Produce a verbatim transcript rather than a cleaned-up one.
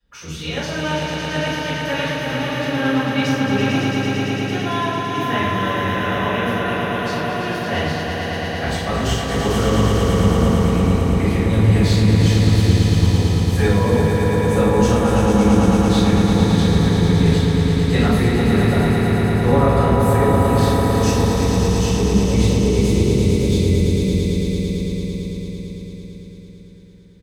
εξουσίας, αλλά δεν έχει και επιτέλεση κανόνες να αναπτύσσει την πολιτική και να υφέρουν όλοι τους παραγωγές αποφασιστές. Ας πάντως, εγώ θεωρώ ότι υπήρχε μια διασύνδεση. Θεωρώ ότι θα μπορούσα να ασχοληθώ με τις εκλογές και να φύγει και μετά. Τώρα όταν φεύγεις, το σκοπτικός, το δημιουργήσεις.